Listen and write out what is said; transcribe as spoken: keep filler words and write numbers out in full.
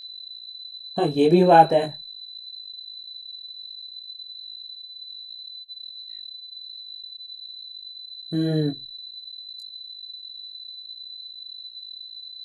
हाँ, ये भी बात है। हम्म।